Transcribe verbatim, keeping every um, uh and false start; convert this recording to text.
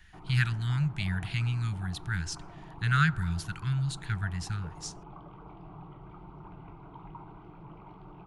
He had a long beard hanging over his breast and eyebrows that almost covered his eyes.